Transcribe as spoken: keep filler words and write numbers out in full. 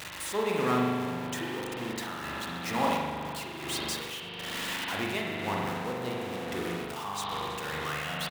Floating around two or three times, enjoying the peculiar sensation, I began to wonder what they could be doing at the hospital during my absence.